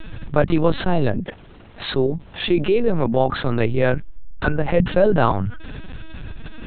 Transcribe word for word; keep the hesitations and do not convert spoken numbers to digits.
but he was silent. So she gave him a box on the ear, and the head fell down.